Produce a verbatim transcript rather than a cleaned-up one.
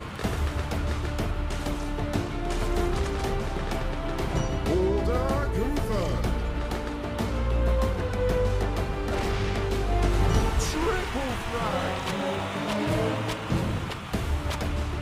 Triple fry.